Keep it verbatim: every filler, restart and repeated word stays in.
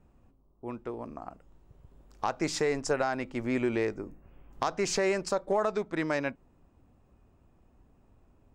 ఉంటూ ఉన్నాడు. అతిశయించడానికి వీలు లేదు, అతిశయించకూడదు ప్రియమైన.